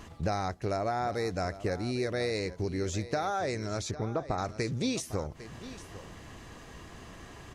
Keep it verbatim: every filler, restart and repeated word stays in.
da acclarare, da chiarire, curiosità, e nella seconda parte, visto